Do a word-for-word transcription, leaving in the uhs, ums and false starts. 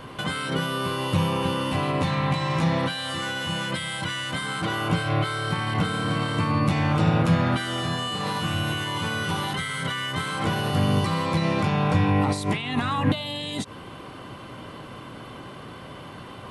I spent all day